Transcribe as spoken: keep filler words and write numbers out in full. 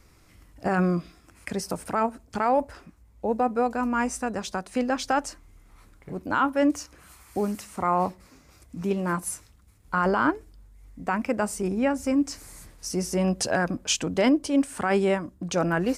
Ähm, Christoph Traub, Oberbürgermeister der Stadt Filderstadt. Okay. Guten Abend. Und Frau Dilnaz Alan. Danke, dass Sie hier sind. Sie sind ähm, Studentin, freie Journalistin.